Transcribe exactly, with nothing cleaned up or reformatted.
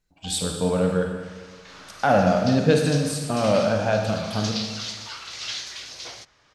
just circle, whatever. I don't know. I mean, the Pistons uh, have had ton- tons of